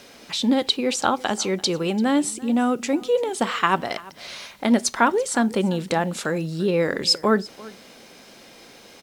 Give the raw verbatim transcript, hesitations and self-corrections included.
Passionate to yourself as you're doing this. You know, drinking is a habit, and it's probably something you've done for years or